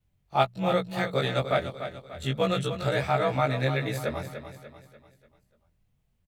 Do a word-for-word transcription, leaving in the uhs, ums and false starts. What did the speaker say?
ଆତ୍ମରକ୍ଷା କରି ନ ପାରି ଜୀବନ ଯୁଦ୍ଧରେ ହାର ମାନିନେଲେଣି ସେମାନେ।